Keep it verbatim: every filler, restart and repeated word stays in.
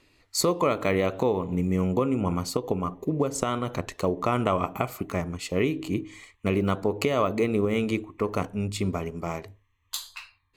Soko la Kariakoo ni miongoni mwa masoko makubwa sana katika ukanda wa Afrika ya Mashariki na linapokea wageni wengi kutoka nchi mbalimbali.